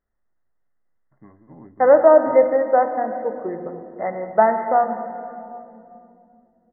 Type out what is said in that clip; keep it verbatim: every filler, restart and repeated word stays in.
Karadağ biletleri zaten çok uygun. Yani ben şu an